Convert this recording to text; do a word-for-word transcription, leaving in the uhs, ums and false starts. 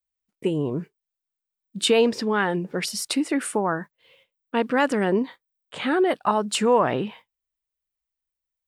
theme. James one, verses two through four. My brethren, count it all joy